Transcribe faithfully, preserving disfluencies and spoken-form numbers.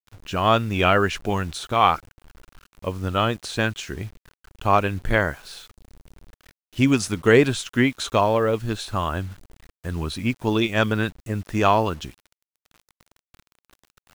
John the Irish-born Scot of the ninth century taught in Paris. He was the greatest Greek scholar of his time and was equally eminent in theology.